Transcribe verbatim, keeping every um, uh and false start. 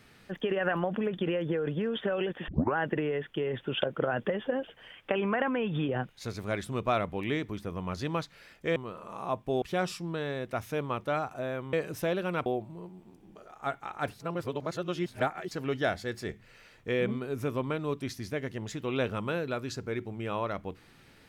Σας κυρία Δαμόπουλε, κυρία Γεωργίου, σε όλες τις ακροάτριες και στους ακροατές σας. Καλημέρα με υγεία. Σας ευχαριστούμε πάρα πολύ που είστε εδώ μαζί μας. Ε, από πιάσουμε τα θέματα, ε, θα έλεγα να πω, αρχίσαμε αυτό το πάσαντος της ευλογιάς, έτσι. Ε, mm. Δεδομένου ότι στις δέκα και μισή το λέγαμε, δηλαδή σε περίπου μία ώρα από